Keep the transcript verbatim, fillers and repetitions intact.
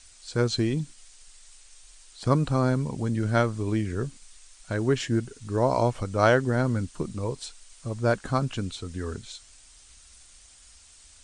Says he, "Sometime when you have the leisure, I wish you'd draw off a diagram and footnotes of that conscience of yours."